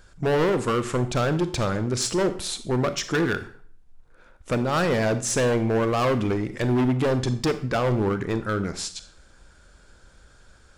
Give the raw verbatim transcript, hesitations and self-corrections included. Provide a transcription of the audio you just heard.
Moreover, from time to time the slopes were much greater. The naiad sang more loudly, and we began to dip downward in earnest.